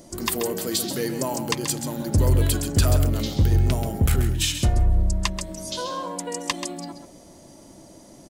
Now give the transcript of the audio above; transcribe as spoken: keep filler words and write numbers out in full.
Looking for a place to belong, but it's a lonely road up to the top, and I'm a bit long. Preach.